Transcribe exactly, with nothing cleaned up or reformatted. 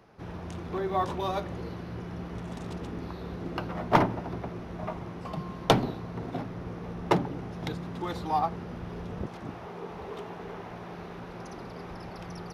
Three bar plug. Just a twist lock.